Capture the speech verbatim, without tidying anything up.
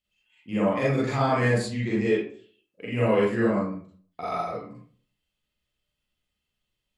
You know, in the comments, you can hit, you know, if you're on, um,